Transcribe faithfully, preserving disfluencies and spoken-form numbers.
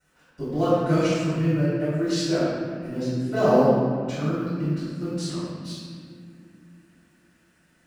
The blood gushed from him at every step, and as it fell, turned into footstones.